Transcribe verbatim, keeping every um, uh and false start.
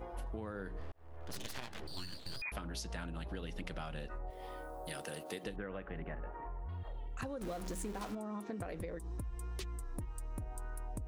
or founders sit down and like really think about it, you know, they, they, they're likely to get it. I would love to see that more often, but I very